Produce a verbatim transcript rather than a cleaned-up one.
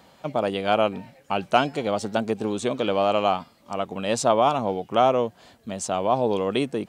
Para llegar al, al tanque, que va a ser el tanque de distribución que le va a dar a la, a la comunidad de Sabana, Jobo Claro, Mesa Abajo, Dolorita y